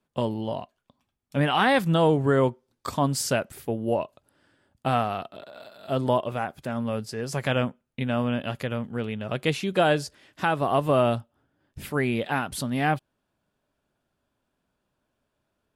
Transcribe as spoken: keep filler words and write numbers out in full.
a lot. I mean, I have no real concept for what uh, a lot of app downloads is. Like, I don't, you know, like I don't really know. I guess you guys have other free apps on the app.